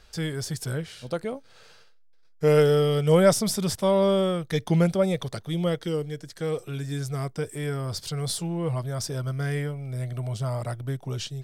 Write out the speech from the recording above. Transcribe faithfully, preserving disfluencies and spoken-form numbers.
Jestli, jestli chceš. No tak jo. No já jsem se dostal ke komentování jako takovému, jak mě teďka lidi znáte i z přenosu, hlavně asi M M A, někdo možná rugby, kulečník